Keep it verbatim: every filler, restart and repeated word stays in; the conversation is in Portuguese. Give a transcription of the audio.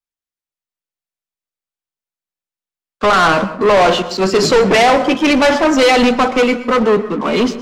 Claro, lógico. Se você souber o que, que ele vai fazer ali com aquele produto, não é isso?